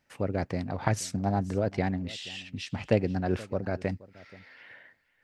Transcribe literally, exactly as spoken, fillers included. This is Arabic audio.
وارجع تاني، او حاسس ان انا دلوقتي يعني مش مش محتاج ان انا الف وارجع تاني.